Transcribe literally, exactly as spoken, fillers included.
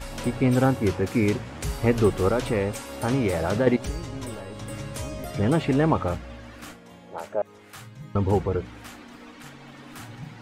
ही केंद्रांत येतकीर हे दोतोराचे आनी येरादारीचे दिसलें नाशिल्लें म्हाका नाका अनुभव परत